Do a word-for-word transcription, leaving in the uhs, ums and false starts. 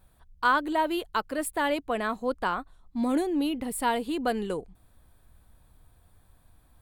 आग लावी आक्रस्ताळेपणा होता, म्हणून मी ढसाळही बनलो.